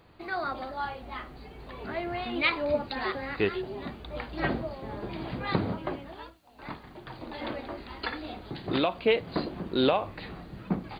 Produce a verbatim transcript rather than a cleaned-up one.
No, I will. I really know about that. Good. Lock it, lock.